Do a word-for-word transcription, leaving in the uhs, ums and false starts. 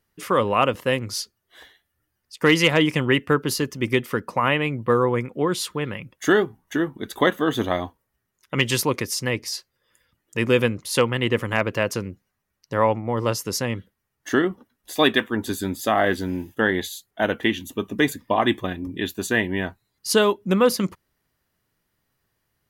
for a lot of things. It's crazy how you can repurpose it to be good for climbing, burrowing, or swimming. True, true. It's quite versatile. I mean, just look at snakes. They live in so many different habitats, and they're all more or less the same. True. Slight differences in size and various adaptations, but the basic body plan is the same, yeah. So, the most important